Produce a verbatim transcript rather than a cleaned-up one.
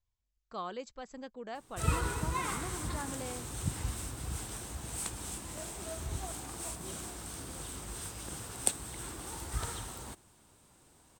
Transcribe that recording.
College பசங்க கூட படிக்க வைக்காம உள்ள வந்துட்டாங்களே.